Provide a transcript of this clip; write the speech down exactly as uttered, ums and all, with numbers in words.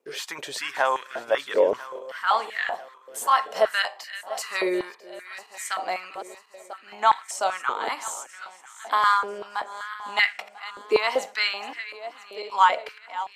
Interesting to see how they get on. Hell yeah. Slight pivot to something not so nice. Um, Nick, there has been, like,